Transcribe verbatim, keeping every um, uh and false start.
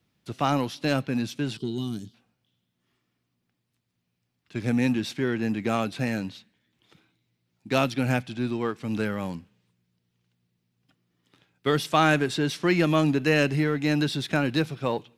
the final step in his physical life, to commend his spirit into God's hands. God's going to have to do the work from there on. Verse five, it says, free among the dead. Here again, this is kind of difficult.